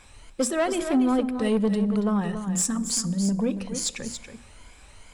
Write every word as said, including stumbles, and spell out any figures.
Is there anything like David and Goliath and Samson in the Greek history?